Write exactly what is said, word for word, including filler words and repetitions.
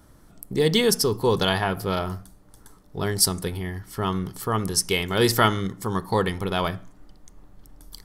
The idea is still cool that I have uh, learned something here from from this game, or at least from from recording, put it that way.